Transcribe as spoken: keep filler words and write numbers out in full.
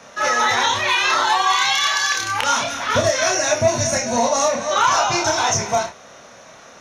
嗱，佢哋而家兩煲決勝負好唔好？邊種大懲罰？